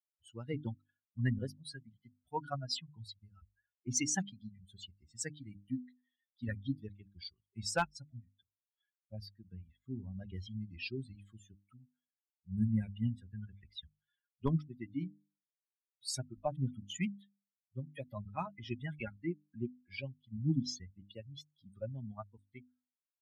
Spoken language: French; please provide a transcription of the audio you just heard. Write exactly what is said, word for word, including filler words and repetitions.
soirée. Donc, on a une responsabilité de programmation considérable. Et c'est ça qui guide une société, c'est ça qui l'éduque, qui la guide vers quelque chose. Et ça, ça prend du temps. Parce que ben, il faut emmagasiner des choses et il faut surtout mener à bien une certaine réflexion. Donc, je m'étais dit, ça peut pas venir tout de suite, donc tu attendras, et j'ai bien regardé les gens qui me nourrissaient, les pianistes qui vraiment m'ont apporté